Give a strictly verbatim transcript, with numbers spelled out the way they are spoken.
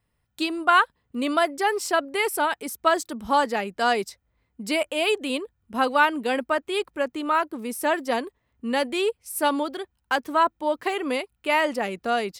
किम्बा निमज्जन शब्देसँ स्पष्ट भऽ जाइत अछि जे एहि दिन भगवान गणपतिक प्रतिमाक विसर्जन नदी, समुद्र अथवा पोखरिमे कयल जाइत अछि।